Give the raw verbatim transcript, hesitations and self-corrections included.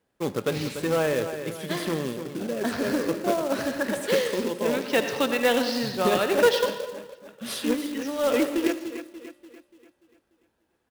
Non, t'as pas dit, c'est vrai, expédition. Le mec qui a trop d'énergie, genre, les cochons. Ils ont un...